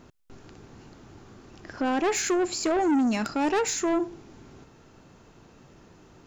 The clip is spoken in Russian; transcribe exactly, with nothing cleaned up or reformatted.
хорошо все у меня хорошо